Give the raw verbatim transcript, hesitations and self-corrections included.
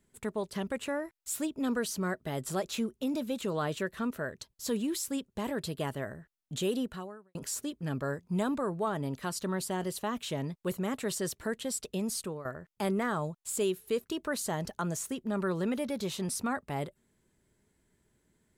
comfortable temperature? Sleep Number smart beds let you individualize your comfort, so you sleep better together. J D Power ranks Sleep Number number one in customer satisfaction with mattresses purchased in-store. And now, save fifty percent on the Sleep Number limited edition smart bed